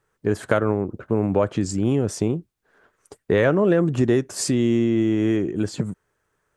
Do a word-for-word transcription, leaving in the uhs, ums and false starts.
Eles ficaram num, tipo, num botezinho, assim. É, eu não lembro direito se eles